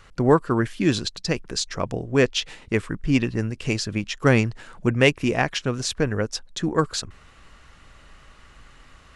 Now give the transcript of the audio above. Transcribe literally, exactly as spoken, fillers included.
The worker refuses to take this trouble, which, if repeated in the case of each grain, would make the action of the spinnerets too irksome.